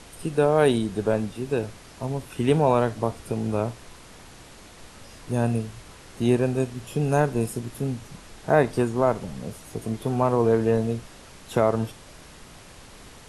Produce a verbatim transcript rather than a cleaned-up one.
Ki daha iyiydi bence de. Ama film olarak baktığımda yani diğerinde bütün neredeyse bütün herkes vardı. Yani. Zaten bütün Marvel evlerini çağırmış